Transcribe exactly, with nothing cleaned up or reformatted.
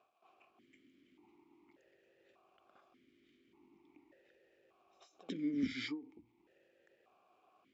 в жопу